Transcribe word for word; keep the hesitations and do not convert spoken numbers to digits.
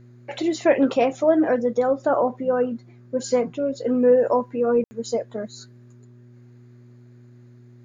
Transferrin-Kefalin are the delta opioid receptors and mu opioid receptors.